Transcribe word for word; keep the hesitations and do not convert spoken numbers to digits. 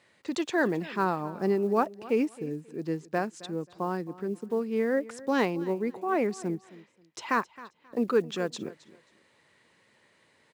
To determine how and in what cases it is best to apply the principle here explained will require some tact and good judgment.